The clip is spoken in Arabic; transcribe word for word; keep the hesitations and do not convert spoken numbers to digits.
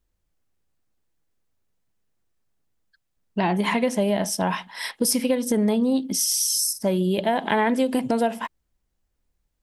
لا، دي حاجة سيئة الصراحة. بصي، فكرة الناني سيئة. أنا عندي وجهة نظر في